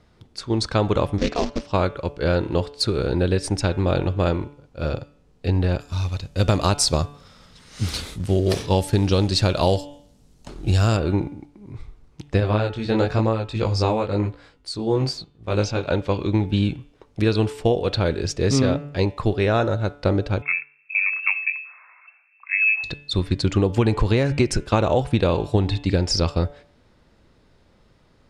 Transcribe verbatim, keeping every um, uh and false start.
zu uns kam, wurde auf dem Weg auch gefragt, ob er noch zu, in der letzten Zeit mal noch mal äh, in der, oh, warte, äh, beim Arzt war. Woraufhin John sich halt auch, ja, der war natürlich, dann kam er natürlich auch sauer dann zu uns, weil das halt einfach irgendwie wieder so ein Vorurteil ist. Der ist mhm. ja ein Koreaner, hat damit halt so viel zu tun. Obwohl in Korea geht es gerade auch wieder rund, die ganze Sache.